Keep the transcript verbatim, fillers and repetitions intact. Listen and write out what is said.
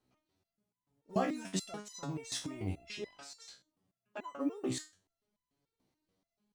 Why do you have to start suddenly screaming, she asks. I'm not remotely